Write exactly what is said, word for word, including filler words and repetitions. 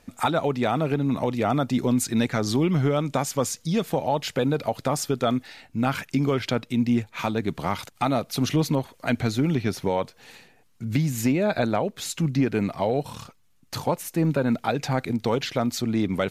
Alle Audianerinnen und Audianer, die uns in Neckarsulm hören, das, was ihr vor Ort spendet, auch das wird dann nach Ingolstadt in die Halle gebracht. Anna, zum Schluss noch ein persönliches Wort. Wie sehr erlaubst du dir denn auch, trotzdem deinen Alltag in Deutschland zu leben? Weil